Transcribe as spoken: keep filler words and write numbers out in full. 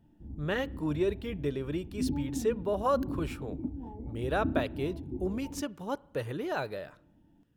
मैं कूरियर की डिलीवरी की स्पीड से बहुत खुश हूँ। मेरा पैकेज उम्मीद से बहुत पहले आ गया।